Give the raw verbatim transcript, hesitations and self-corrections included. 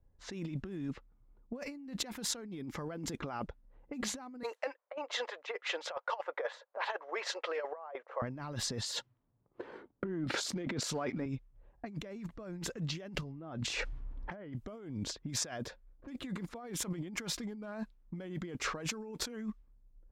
Seeley Booth, were in the Jeffersonian Forensic Lab, examining an ancient Egyptian sarcophagus that had recently arrived for analysis. Booth sniggered slightly and gave Bones a gentle nudge. "Hey, Bones," he said, "think you can find something interesting in there? Maybe a treasure or two?"